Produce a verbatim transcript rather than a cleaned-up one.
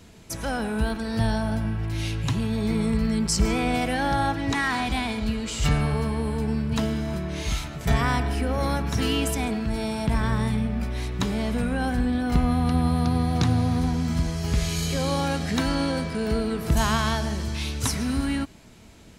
Spur of love in the dead of night, and you show me that you're pleased and that I'm never alone. You're a good, good father, it's who you